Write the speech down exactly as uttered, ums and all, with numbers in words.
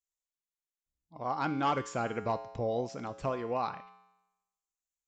Well, I'm not excited about the polls, and I'll tell you why.